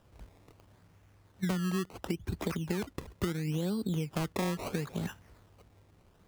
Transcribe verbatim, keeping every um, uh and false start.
Бандитский Петербург, передел, девятая серия.